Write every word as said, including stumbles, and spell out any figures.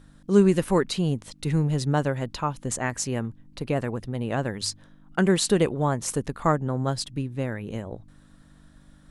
Louis the Fourteenth, to whom his mother had taught this axiom, together with many others, understood at once that the cardinal must be very ill.